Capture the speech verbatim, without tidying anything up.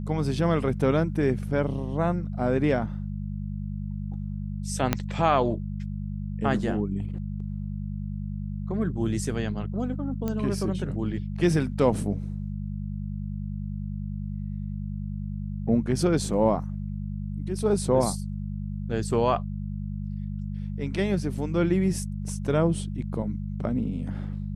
¿Cómo se llama el restaurante de Ferran Adrià? Sant Pau. El ah, ya. Bulli. ¿Cómo el Bulli se va a llamar? ¿Cómo le van a poner a un restaurante el Bulli? ¿Qué es el tofu? Un queso de soja. Un queso de soja. De soja. ¿En qué año se fundó Levi Strauss y compañía?